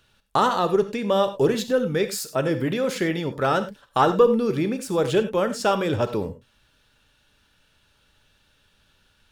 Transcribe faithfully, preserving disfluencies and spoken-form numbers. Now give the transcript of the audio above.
આ આવૃત્તિમાં original mix અને video શ્રેણી ઉપરાંત આલ્બમનું રિમિક્સ વર્ઝન પણ સામેલ હતું.